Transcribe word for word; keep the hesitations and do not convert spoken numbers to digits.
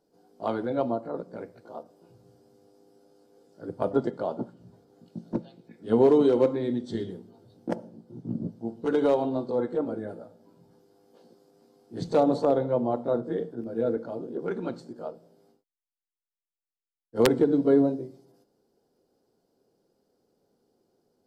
ఆ విధంగా మాట్లాడడం కరెక్ట్ కాదు, అది పద్ధతి కాదు. ఎవరు ఎవరిని ఏమి చేయలేము. గుప్పిడిగా ఉన్నంత వరకే మర్యాద. ఇష్టానుసారంగా మాట్లాడితే అది మర్యాద కాదు, ఎవరికి మంచిది కాదు. ఎవరికి ఎందుకు భయం అండి?